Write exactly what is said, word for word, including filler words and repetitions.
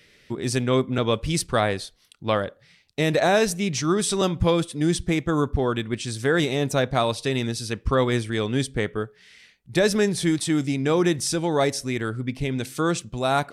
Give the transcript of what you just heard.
is a Nobel Peace Prize laureate. And as the Jerusalem Post newspaper reported, which is very anti-Palestinian, this is a pro-Israel newspaper, Desmond Tutu, the noted civil rights leader who became the first black